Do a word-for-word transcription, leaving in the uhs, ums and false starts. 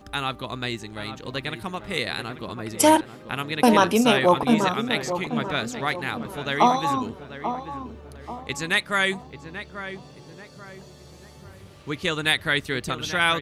and I've got amazing range, or they're going to come up here and I've got amazing range, and I'm going to kill it. So I'm, using, I'm executing my burst right now before they're even visible. It's a Necro. It's a Necro. It's a Necro. We kill the Necro through a ton of shrouds.